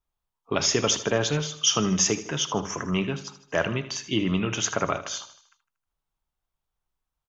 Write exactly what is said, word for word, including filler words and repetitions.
Les seves preses són insectes com formigues, tèrmits i diminuts escarabats.